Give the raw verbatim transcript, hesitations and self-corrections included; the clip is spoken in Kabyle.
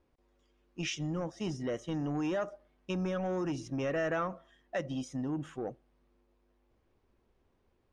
Icennu tizlatin n wiyaḍ imi ur yezmir ara ad d-yesnulfu.